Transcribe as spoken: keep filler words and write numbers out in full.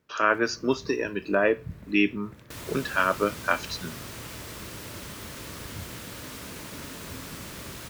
Tages musste er mit Leib, Leben und Habe haften.